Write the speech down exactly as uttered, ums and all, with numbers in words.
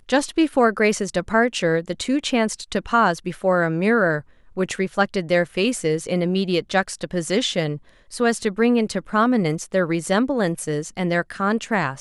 Just before Grace's departure, the two chanced to pause before a mirror, which reflected their faces in immediate juxtaposition, so as to bring into prominence their resemblances and their contrasts.